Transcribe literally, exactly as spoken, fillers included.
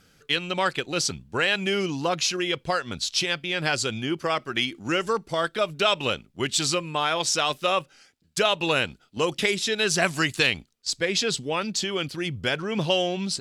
In the market, listen, brand new luxury apartments. Champion has a new property, River Park of Dublin, which is a mile south of Dublin. Location is everything. Spacious one, two, and three bedroom homes